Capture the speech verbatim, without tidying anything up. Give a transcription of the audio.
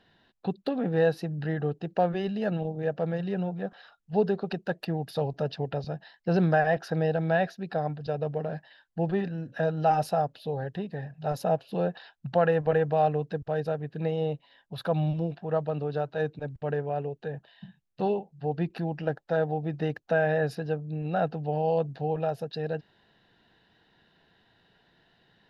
कुत्तों में भी ऐसी ब्रीड होती है, पवेलियन हो गया पमेलियन हो गया, वो देखो कितना क्यूट सा होता है, छोटा सा। जैसे मैक्स है मेरा, मैक्स भी कहाँ पे ज्यादा बड़ा है, वो भी ल- लासा अपसो है, ठीक है, लासा अपसो है। बड़े बड़े बाल होते हैं भाई साहब इतने, उसका मुंह पूरा बंद हो जाता है, इतने बड़े बाल होते हैं। तो वो भी क्यूट लगता है, वो भी देखता है ऐसे जब ना, तो बहुत भोला सा चेहरा।